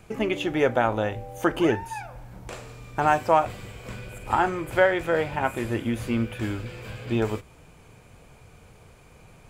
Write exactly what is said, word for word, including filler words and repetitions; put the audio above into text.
I think it should be a ballet for kids. And I thought, I'm very, very happy that you seem to be able to